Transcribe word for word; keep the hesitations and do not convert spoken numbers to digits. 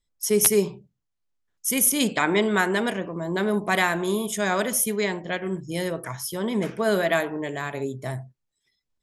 Sí, sí. Sí, sí, también mándame, recomendame un para mí. Yo ahora sí voy a entrar unos días de vacaciones y me puedo ver alguna larguita.